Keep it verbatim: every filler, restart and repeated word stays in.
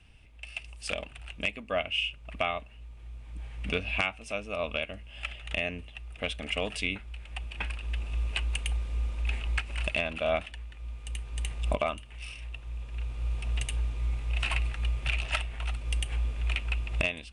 So make a brush about the half the size of the elevator and press Control T and uh, hold on and it's